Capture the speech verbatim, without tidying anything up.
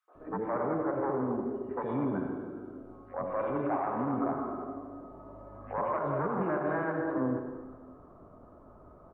بطريقة سليمة وطريقة عميقة. وقد هدي الناس